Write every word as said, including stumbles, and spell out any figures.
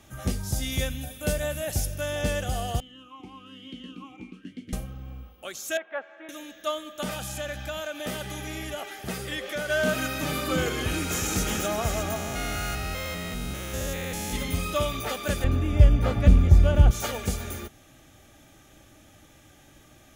Siempre de espera. Hoy sé que he sido un tonto al acercarme a tu vida y querer tu felicidad. He sido un tonto pretendiendo que en mis brazos